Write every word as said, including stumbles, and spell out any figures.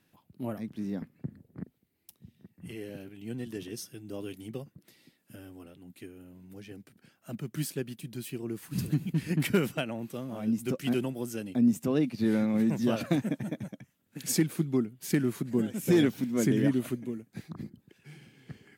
Voilà. Avec plaisir. Et euh, Lionel Dagès, d'ordre libre. Euh, voilà, donc euh, moi j'ai un peu, un peu plus l'habitude de suivre le foot que Valentin euh, histo- depuis un, de nombreuses années. Un historique, j'ai envie de dire. Voilà. C'est le football, c'est le football. C'est le football. C'est lui le football.